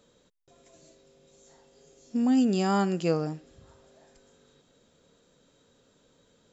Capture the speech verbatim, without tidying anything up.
мы не ангелы